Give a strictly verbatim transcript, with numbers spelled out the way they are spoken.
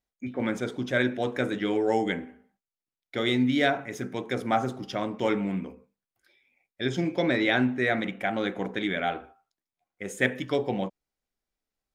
y comencé a escuchar el podcast de Joe Rogan, que hoy en día es el podcast más escuchado en todo el mundo. Él es un comediante americano de corte liberal, escéptico como